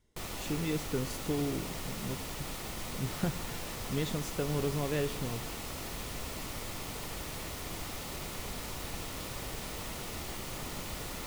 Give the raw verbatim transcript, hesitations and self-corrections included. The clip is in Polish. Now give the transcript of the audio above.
Czym jest ten stół? No, miesiąc temu rozmawialiśmy o...